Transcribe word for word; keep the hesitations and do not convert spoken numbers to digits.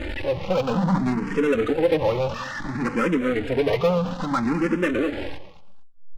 Cho nên là mình cũng không có cơ hội gặp gỡ nhiều người, rồi bên đây có thằng bằng những giới tính em nữa.